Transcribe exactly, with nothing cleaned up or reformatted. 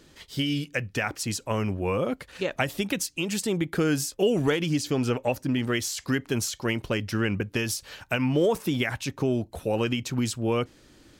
he adapts his own work. Yep. I think it's interesting because already his films have often been very script and screenplay driven, but there's a more theatrical quality to his work.